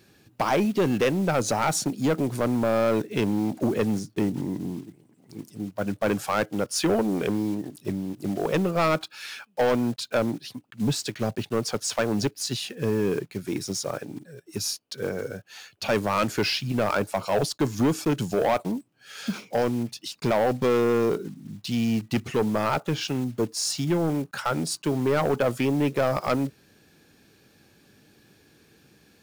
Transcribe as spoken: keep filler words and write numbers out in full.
Beide Länder saßen irgendwann mal im U N, im, im, bei, den, bei den Vereinten Nationen, im, im, im U N-Rat und ähm, ich müsste, glaube ich, neunzehnhundertzweiundsiebzig äh, gewesen sein, ist äh, Taiwan für China einfach rausgewürfelt worden. Und ich glaube, die diplomatischen Beziehungen kannst du mehr oder weniger an